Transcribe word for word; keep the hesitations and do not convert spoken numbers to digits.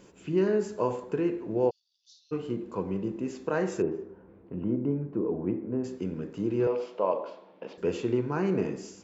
Fears of trade wars also hit commodities prices, leading to a weakness in material stocks, especially miners.